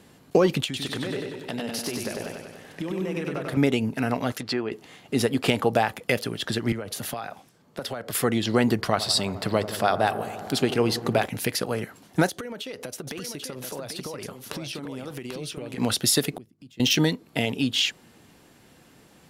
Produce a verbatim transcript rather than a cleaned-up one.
Or you could choose to commit it, and then it stays that way. The only negative about committing, and I don't like to do it, is that you can't go back afterwards because it rewrites the file. That's why I prefer to use rendered processing to write the file that way. This way you can always go back and fix it later. And that's pretty much it. That's the that's basics of Elastic Audio. Please join me in other videos where I'll get more specific with each instrument and each